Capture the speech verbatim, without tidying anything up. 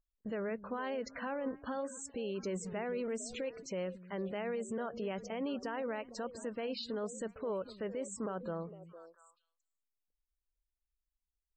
The required current pulse speed is very restrictive, and there is not yet any direct observational support for this model.